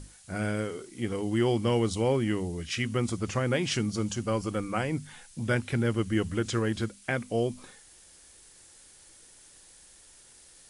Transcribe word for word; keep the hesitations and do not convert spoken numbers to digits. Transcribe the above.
Uh, you know, we all know as well your achievements at the Tri-Nations in two thousand nine. That can never be obliterated at all.